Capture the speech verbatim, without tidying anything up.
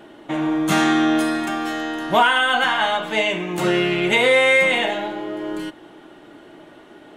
while I've been waiting.